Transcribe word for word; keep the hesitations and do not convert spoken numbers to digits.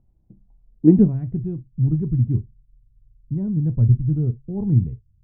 നിന്റെ റാക്കറ്റ് മുറുകെ പിടിക്കൂ. ഞാൻ നിന്നെ പഠിപ്പിച്ചത് ഓർമ്മയില്ലേ?